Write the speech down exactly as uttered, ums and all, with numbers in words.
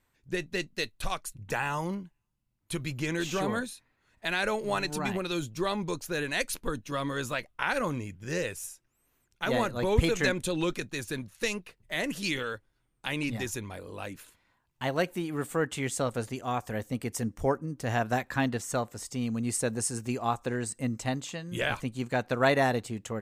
that that that talks down to beginner sure. drummers. And I don't want it to right. be one of those drum books that an expert drummer is like, I don't need this. I yeah, want like both Patreon. of them to look at this and think and hear, I need yeah. this in my life. I like that you referred to yourself as the author. I think it's important to have that kind of self-esteem. When you said this is the author's intention, yeah. I think you've got the right attitude toward